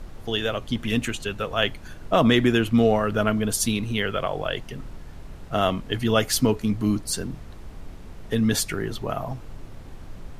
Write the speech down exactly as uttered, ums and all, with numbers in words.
hopefully that'll keep you interested. That like, oh, maybe there's more that I'm going to see in here that I'll like. And um, if you like smoking boots and and mystery as well.